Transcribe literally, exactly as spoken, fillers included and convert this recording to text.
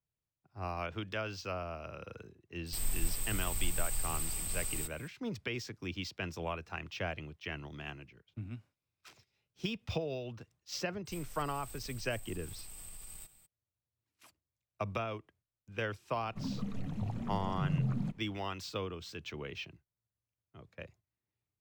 uh, who does uh, is is M L B dot com's executive editor, which means basically he spends a lot of time chatting with general managers. Mm-hmm. He polled seventeen front office executives about their thoughts on the Juan Soto situation. Okay.